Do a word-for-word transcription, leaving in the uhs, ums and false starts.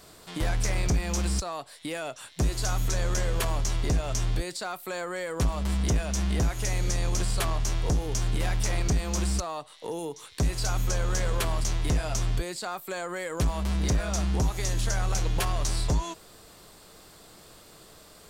Yeah, I came in with a saw, yeah, bitch, I flare red raw, yeah, bitch, I flare red raw, yeah, yeah, I came in with a saw, ooh, yeah, I came in with a saw, ooh, bitch, I flare red raw, yeah, bitch, I flare red raw, yeah, walking the trail like a boss, ooh.